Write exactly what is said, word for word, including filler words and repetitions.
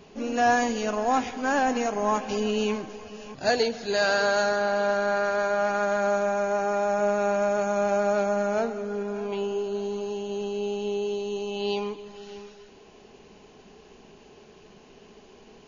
بسم الله الرحمن الرحيم ألف لام